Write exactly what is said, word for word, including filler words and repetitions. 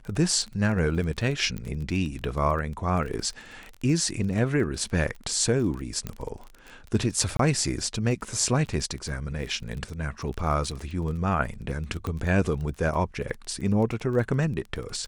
This narrow limitation, indeed, of our inquiries is in every respect so reasonable that it suffices to make the slightest examination into the natural powers of the human mind, and to compare them with their objects, in order to recommend it to us.